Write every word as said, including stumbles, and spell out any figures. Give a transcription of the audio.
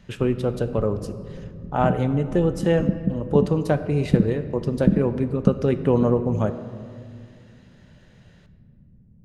শরীরচর্চা করা উচিত। আর এমনিতে হচ্ছে প্রথম চাকরি হিসেবে প্রথম চাকরির অভিজ্ঞতা তো একটু অন্যরকম হয়।